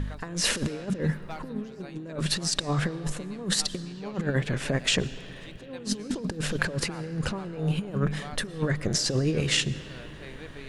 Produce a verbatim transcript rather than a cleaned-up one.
As for the other, who really loved his daughter with the most immoderate affection, there was little difficulty in inclining him to a reconciliation.